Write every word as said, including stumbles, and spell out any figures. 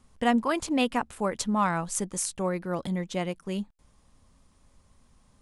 But I'm going to make up for it tomorrow, said the Story Girl energetically.